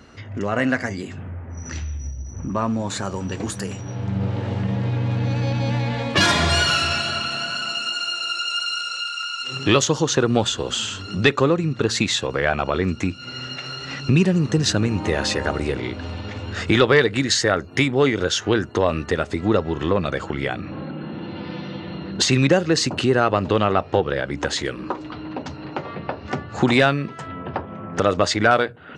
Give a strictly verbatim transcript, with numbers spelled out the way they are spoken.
Lo hará en la calle. Vamos a donde guste. Los ojos hermosos, de color impreciso de Ana Valenti, miran intensamente hacia Gabriel y lo ve erguirse altivo y resuelto ante la figura burlona de Julián. Sin mirarle siquiera abandona la pobre habitación. Julián, tras vacilar,